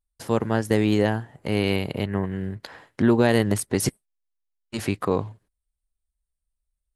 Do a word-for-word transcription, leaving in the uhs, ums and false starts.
formas de vida eh, en un lugar en específico.